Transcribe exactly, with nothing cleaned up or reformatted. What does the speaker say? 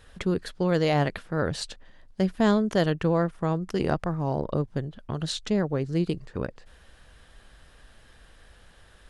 to explore the attic first, they found that a door from the upper hall opened on a stairway leading to it.